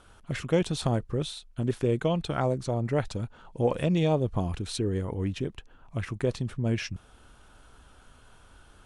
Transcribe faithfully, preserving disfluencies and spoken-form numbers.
I shall go to Cyprus, and if they are gone to Alexandretta or any other part of Syria or Egypt, I shall get information.